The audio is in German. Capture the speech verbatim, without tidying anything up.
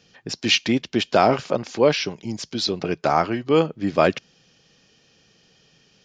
Es besteht Bedarf an Forschung, insbesondere darüber, wie Wald